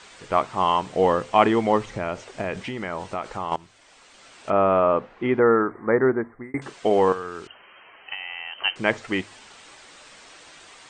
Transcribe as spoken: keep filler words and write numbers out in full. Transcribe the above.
dot com or audiomorphscast at gmail dot com. Uh, either later this week or next week.